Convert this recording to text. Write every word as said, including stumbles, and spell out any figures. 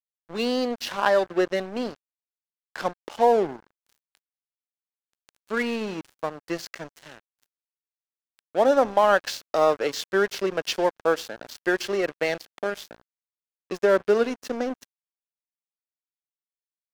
weaned child within me, composed, freed from discontent. One of the marks of a spiritually mature person, a spiritually advanced person, is their ability to maintain.